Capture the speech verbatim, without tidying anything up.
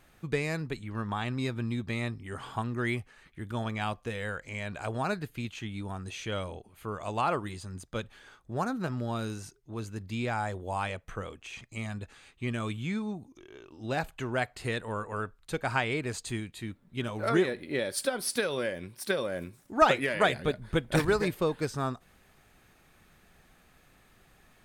band, but you remind me of a new band. You're hungry, you're going out there, and I wanted to feature you on the show for a lot of reasons, but one of them was was the D I Y approach. And you know, you left Direct Hit or or took a hiatus to to you know oh, re- yeah yeah stuff's still in still in right but yeah, right yeah, but yeah. but to really focus on